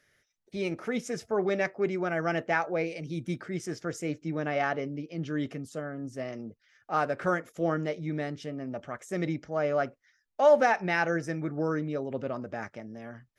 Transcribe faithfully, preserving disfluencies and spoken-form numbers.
He increases for win equity when I run it that way, and he decreases for safety when I add in the injury concerns and uh, the current form that you mentioned and the proximity play. Like, all that matters and would worry me a little bit on the back end there.